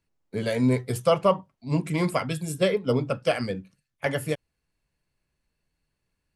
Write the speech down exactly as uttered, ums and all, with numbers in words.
لان ستارت اب ممكن ينفع بيزنس دائم لو انت بتعمل حاجه فيها